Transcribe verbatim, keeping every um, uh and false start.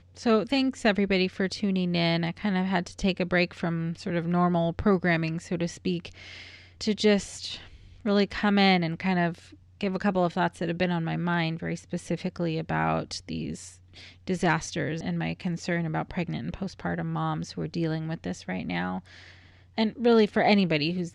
So thanks everybody for tuning in. I kind of had to take a break from sort of normal programming, so to speak, to just really come in and kind of give a couple of thoughts that have been on my mind very specifically about these disasters and my concern about pregnant and postpartum moms who are dealing with this right now. And really for anybody who's